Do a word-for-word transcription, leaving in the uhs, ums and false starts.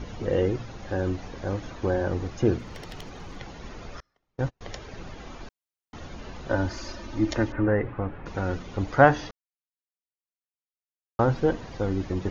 Okay, times L squared over two. Yeah. As you calculate for uh, compression, so you can just